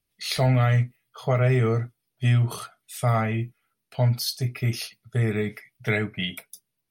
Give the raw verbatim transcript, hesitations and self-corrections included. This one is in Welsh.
Llongau chwaraewr fuwch thai, pont sticyll, feurig, drewgi.